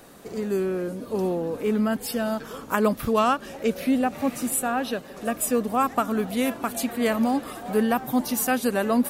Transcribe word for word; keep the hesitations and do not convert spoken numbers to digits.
Et le, au, et le maintien à l'emploi, et puis l'apprentissage, l'accès au droit par le biais particulièrement de l'apprentissage de la langue